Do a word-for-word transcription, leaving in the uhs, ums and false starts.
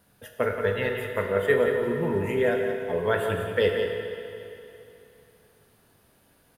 Es pertanyents per la seva cronologia al Baix Imperi.